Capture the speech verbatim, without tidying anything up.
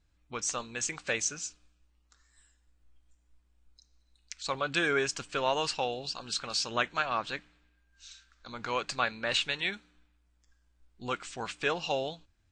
with some missing faces. So what I'm going to do is, to fill all those holes, I'm just going to select my object. I'm going to go up to my mesh menu, look for fill hole,